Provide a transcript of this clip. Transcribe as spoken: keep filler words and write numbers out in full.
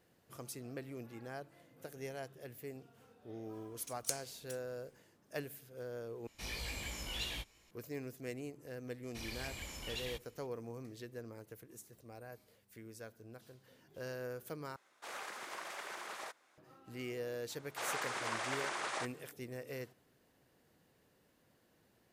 خمسين مليون دينار، تقديرات ألفين وسبعطاش ألف واثنين وثمانين مليون دينار. هذا تطور مهم جدا معناتها في الاستثمارات في وزارة النقل. فما لشبكة السكة الحمدية من اقتناءات